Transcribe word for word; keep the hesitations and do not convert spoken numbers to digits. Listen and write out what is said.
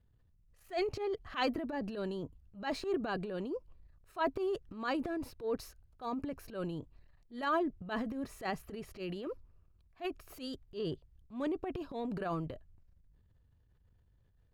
Central హైదరాబాద్లోని బషీర్బాగ్లోని Fateh Maidan sports కాంప్లెక్స్లోని Lal Bahadur Sastry stadium, HCA మునుపటి home ground.